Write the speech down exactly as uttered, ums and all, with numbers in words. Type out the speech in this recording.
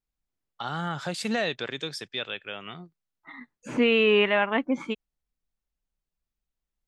Ah, Hashi es la del perrito que se pierde, creo, ¿no? Sí, la verdad es que sí.